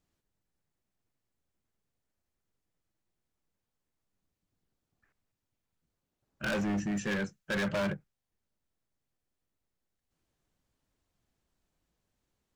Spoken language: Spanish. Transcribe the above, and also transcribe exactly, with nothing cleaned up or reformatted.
Ah, sí, sí, sería, estaría padre.